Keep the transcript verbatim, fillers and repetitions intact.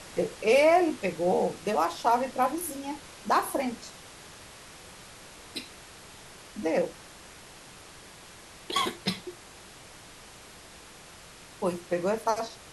Ele pegou, deu a chave para a vizinha da frente. Deu. Pois, pegou essa